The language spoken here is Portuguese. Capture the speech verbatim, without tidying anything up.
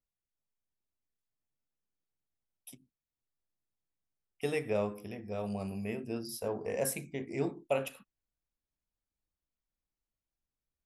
Que, que legal, que legal, mano. Meu Deus do céu. É assim, que eu praticamente